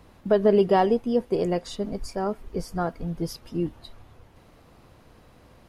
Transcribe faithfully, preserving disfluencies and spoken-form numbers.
But the legality of the election itself is not in dispute.